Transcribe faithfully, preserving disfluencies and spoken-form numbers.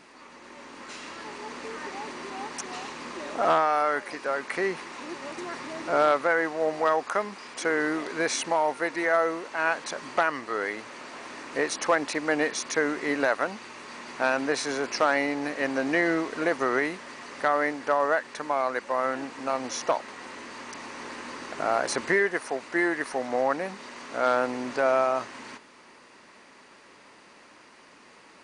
Okie dokie. Uh, very warm welcome to this small video at Banbury. It's twenty minutes to eleven and this is a train in the new livery going direct to Marylebone non-stop. Uh, it's a beautiful beautiful morning and uh,